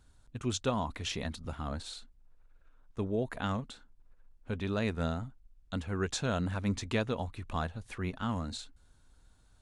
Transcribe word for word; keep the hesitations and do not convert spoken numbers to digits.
It was dark as she entered the house. The walk out, her delay there, and her return having together occupied her three hours.